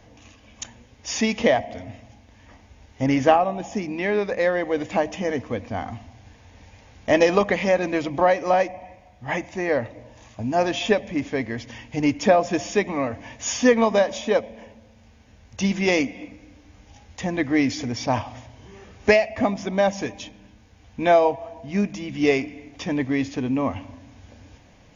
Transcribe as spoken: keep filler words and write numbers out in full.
sea captain. And he's out on the sea near the area where the Titanic went down. And they look ahead and there's a bright light right there. Another ship, he figures. And he tells his signaler, signal that ship. Deviate ten degrees to the south. Back comes the message. No, you deviate ten degrees to the north.